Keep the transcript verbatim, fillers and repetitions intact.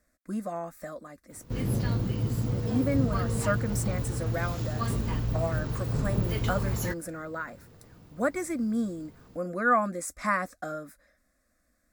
We've all felt like this. Even when our circumstances around us are proclaiming other things in our life. What does it mean when we're on this path of